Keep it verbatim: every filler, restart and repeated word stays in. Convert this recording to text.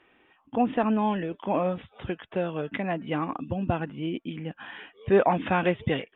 Concernant le constructeur canadien Bombardier, il peut enfin respirer.